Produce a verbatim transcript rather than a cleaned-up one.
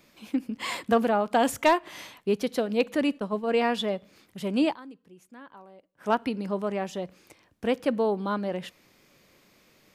Dobrá otázka. Viete čo, niektorí to hovoria, že, že nie je ani prísna, ale chlapi mi hovoria, že pred tebou máme rešpekt.